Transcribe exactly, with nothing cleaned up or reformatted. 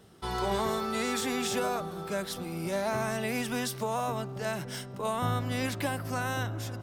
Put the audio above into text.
Помнишь еще, как смеялись без повода? Помнишь, как пламя